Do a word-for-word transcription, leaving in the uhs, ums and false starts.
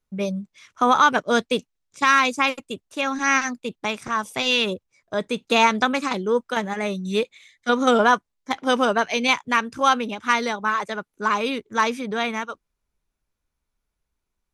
เบนเพราะว่าอ้อแบบเออติดใช่ใช่ติดเที่ยวห้างติดไปคาเฟ่เออติดแกมต้องไปถ่ายรูปก่อนอะไรอย่างนี้เผลอๆแบบเผลอๆแบบไอเนี้ยน้ำท่วมอย่างเงี้ยพายเรือออกมาอาจจะแบบไลฟ์ไลฟ์อยู่ด้วยนะแบบ